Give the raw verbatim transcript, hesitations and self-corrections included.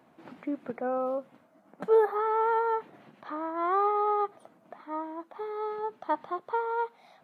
不知道，不哈啪啪啪啪啪啪，